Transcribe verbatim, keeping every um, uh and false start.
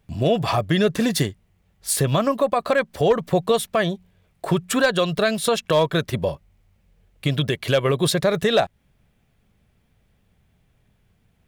ମୁଁ ଭାବି ନଥିଲି ଯେ ସେମାନଙ୍କ ପାଖରେ ଫୋର୍ଡ ଫୋକସ୍ ପାଇଁ ଖୁଚୁରା ଯନ୍ତ୍ରାଂଶ ଷ୍ଟକ୍‌ରେ ଥିବ, କିନ୍ତୁ ଦେଖିଲା ବେଳକୁ ସେଠାରେ ଥିଲା।